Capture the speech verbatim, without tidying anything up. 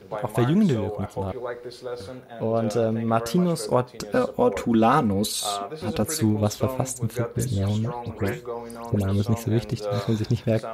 auch der Jüngling gefunden hat. Und ähm, Martinus Ort, äh, Ortulanus hat dazu was verfasst im vierten Jahrhundert. Okay. Der Name ist nicht so wichtig, den muss man sich nicht merken.